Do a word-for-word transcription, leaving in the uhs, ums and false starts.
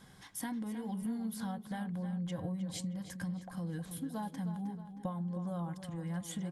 Sen böyle uzun saatler boyunca oyun içinde tıkanıp kalıyorsun. Zaten bu bağımlılığı artırıyor. Yani sürekli